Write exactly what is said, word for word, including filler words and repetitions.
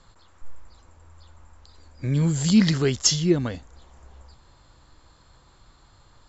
не увиливай темы